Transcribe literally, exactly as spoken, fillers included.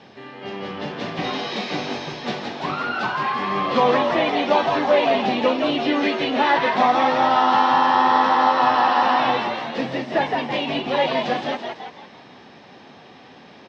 You're insane, you lost your way, and we don't need you wreaking havoc on our lives. This incessant game you play is just a